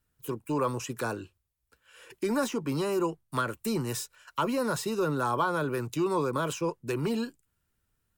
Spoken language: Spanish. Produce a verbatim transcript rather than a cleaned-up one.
estructura musical. Ignacio Piñeiro Martínez había nacido en La Habana el veintiuno de marzo de mil